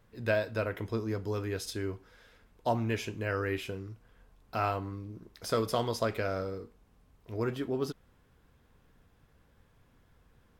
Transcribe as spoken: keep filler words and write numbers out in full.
that that are completely oblivious to omniscient narration. Um, so it's almost like a what did you what was it?